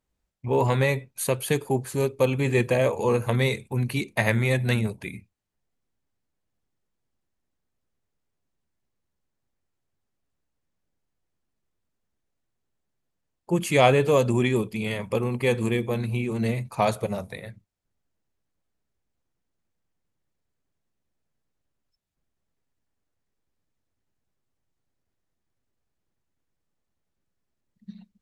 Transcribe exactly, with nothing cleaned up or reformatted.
वो हमें सबसे खूबसूरत पल भी देता है और हमें उनकी अहमियत नहीं होती। कुछ यादें तो अधूरी होती हैं, पर उनके अधूरेपन ही उन्हें खास बनाते हैं।